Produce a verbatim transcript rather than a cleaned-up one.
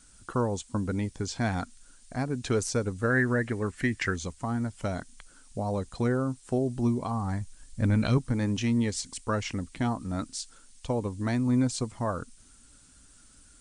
curls from beneath his hat added to a set of very regular features a fine effect, while a clear, full blue eye and an open, ingenuous expression of countenance told of manliness of heart.